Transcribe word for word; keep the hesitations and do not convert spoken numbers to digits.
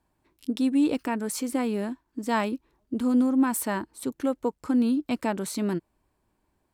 गिबि एकादशि जायो, जाय धनुर मासा शुक्ल पक्षनि एकादशिमोन।